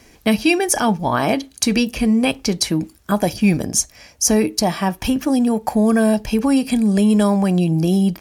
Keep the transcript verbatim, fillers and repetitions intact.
Now, humans are wired to be connected to other humans. So to have people in your corner, people you can lean on when you need